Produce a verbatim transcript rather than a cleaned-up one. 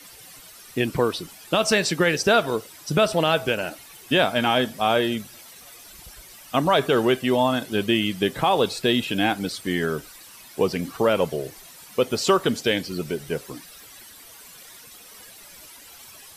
in person. Not saying it's the greatest ever. It's the best one I've been at. Yeah, and I, I, I'm right there with you on it. The, the, the College Station atmosphere was incredible, but the circumstance is a bit different.